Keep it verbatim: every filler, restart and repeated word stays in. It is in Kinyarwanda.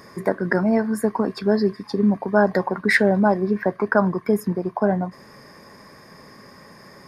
Perezida Kagame yavuze ko ikibazo kikiri mu kuba hadakorwa ishoramari rifatika mu guteza imbere ikoranabuhanga